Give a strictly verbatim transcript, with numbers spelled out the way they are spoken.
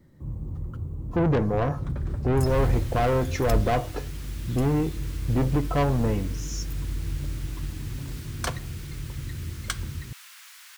Furthermore, they were required to adopt biblical names.